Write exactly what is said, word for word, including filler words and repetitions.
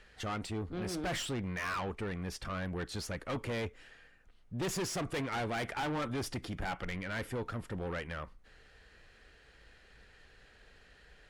drawn to, mm-hmm. and especially now during this time where it's just like, okay, this is something I like. I want this to keep happening, and I feel comfortable right now.